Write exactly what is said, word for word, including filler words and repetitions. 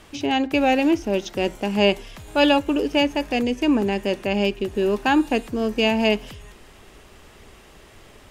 निशान के बारे में सर्च करता है और लॉकवुड उसे ऐसा करने से मना करता है क्योंकि वो काम खत्म हो गया है।